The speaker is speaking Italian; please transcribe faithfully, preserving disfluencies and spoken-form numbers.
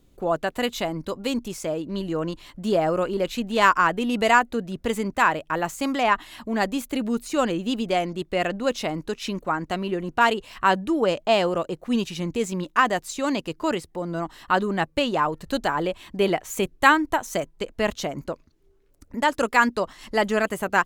quota trecentoventisei milioni di euro. Il C D A ha deliberato di presentare all'Assemblea una distribuzione di dividendi per duecentocinquanta milioni, pari a due euro e quindici centesimi ad azione, che corrispondono ad un payout totale del settantasette per cento. D'altro canto, la giornata è stata